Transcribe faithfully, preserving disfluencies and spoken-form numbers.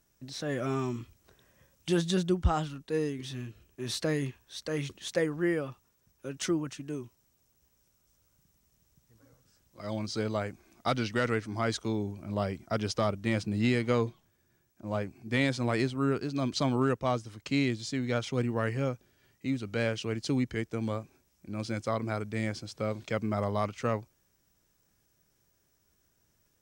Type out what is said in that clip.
To say, um, just just do positive things and, and stay stay stay real, uh, true what you do. Like I want to say, like I just graduated from high school and like I just started dancing a year ago, and like dancing like it's real, it's something real positive for kids. You see, we got Shorty right here. He was a bad Shorty too. We picked him up, you know what I'm saying, taught him how to dance and stuff, and kept him out of a lot of trouble.